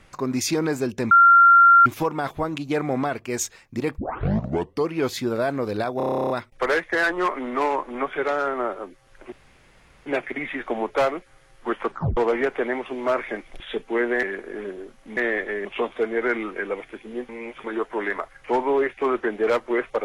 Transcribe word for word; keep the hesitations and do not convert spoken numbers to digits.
condiciones del temporal, informa Juan Guillermo Márquez, director del Observatorio Ciudadano del Agua. Para este año no, no será una, una crisis como tal, puesto que todavía tenemos un margen, se puede eh, eh, sostener el, el abastecimiento sin mayor problema. Todo esto dependerá pues para